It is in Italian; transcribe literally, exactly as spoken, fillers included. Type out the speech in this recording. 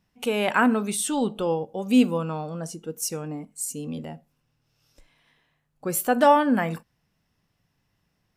che hanno vissuto o vivono una situazione simile. Questa donna, il